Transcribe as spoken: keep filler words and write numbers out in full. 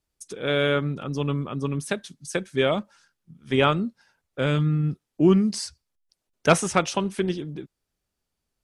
ähm, an so einem, an so einem Set, Set wär, wären. Ähm, und das ist halt schon, finde ich,